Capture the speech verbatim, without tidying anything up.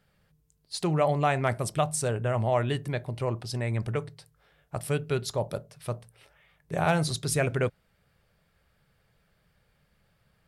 stora online-marknadsplatser där de har lite mer kontroll på sin egen produkt. Att få ut budskapet, för att det är en så speciell produkt.